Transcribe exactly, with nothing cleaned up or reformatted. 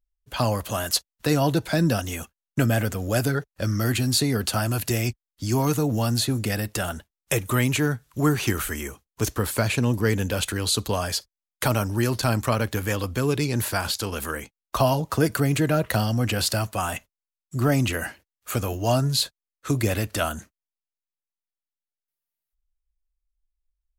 Power plants, they all depend on you. No matter the weather, emergency, or time of day, you're the ones who get it done. At Grainger, we're here for you with professional-grade industrial supplies. Count on real-time product availability and fast delivery. Call, click Grainger dot com, or just stop by. Grainger, for the ones who get it done.